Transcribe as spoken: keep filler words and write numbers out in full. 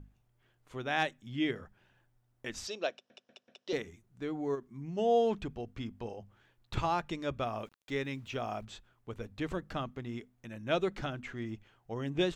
for that year, it seemed like day there were multiple people talking about getting jobs with a different company in another country or in this